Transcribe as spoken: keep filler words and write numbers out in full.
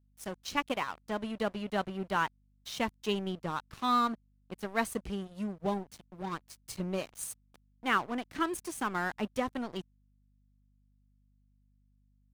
So check it out, w w w dot chef jamie dot com. It's a recipe you won't want to miss. Now, when it comes to summer, I definitely